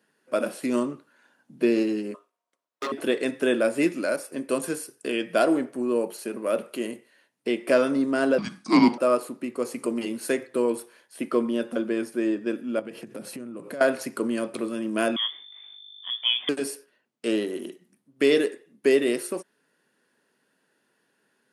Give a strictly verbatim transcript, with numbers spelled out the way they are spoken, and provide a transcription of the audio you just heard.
separación de, entre, entre las islas. Entonces eh, Darwin pudo observar que eh, cada animal adaptaba su pico, si comía insectos, si comía tal vez de, de la vegetación local, si comía otros animales. Entonces, eh, ver, ver eso